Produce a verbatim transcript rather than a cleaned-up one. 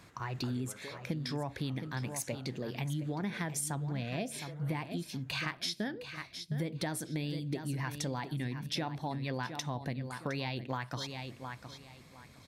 ideas can drop in unexpectedly, and you want to have somewhere that you can catch them. That doesn't mean that you have to, like, you know, jump on your laptop and create like a